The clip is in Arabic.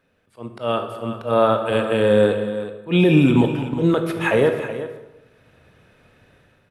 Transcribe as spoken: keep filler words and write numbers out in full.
فانت فانت آه، آه، كل المطلوب منك في الحياه في الحياه